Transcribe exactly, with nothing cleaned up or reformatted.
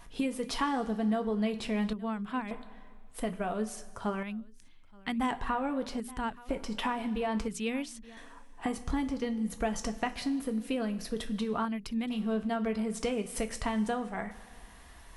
"He is a child of a noble nature and a warm heart," said Rose, coloring, "and that power which has thought fit to try him beyond his years has planted in his breast affections and feelings which would do honor to many who have numbered his days six times over."